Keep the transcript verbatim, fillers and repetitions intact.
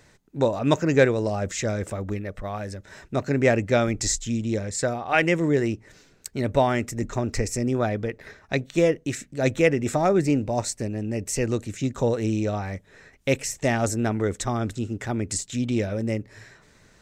well, I'm not going to go to a live show if I win a prize. I'm not going to be able to go into studio. So I never really, you know, buy into the contest anyway. But I get if I get it. If I was in Boston and they'd said, look, if you call E E I X thousand number of times, you can come into studio, and then